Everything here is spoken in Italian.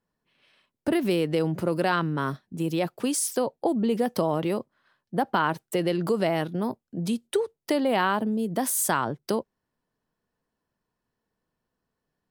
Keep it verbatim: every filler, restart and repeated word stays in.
Prevede un programma di riacquisto obbligatorio da parte del governo di tutte le armi d'assalto